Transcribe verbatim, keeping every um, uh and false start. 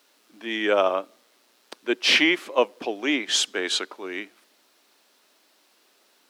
the uh, the chief of police, basically,